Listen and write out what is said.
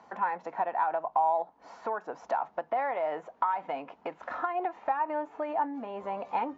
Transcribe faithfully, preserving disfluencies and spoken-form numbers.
times to cut it out of all sorts of stuff. But there it is. I think it's kind of fabulously amazing and